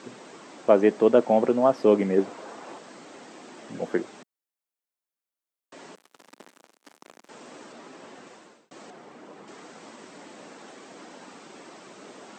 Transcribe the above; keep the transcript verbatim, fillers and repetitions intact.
fazer toda a compra no açougue mesmo. Bom, foi.